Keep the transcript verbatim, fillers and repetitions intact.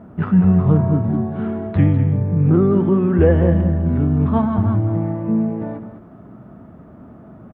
Tu me relèveras.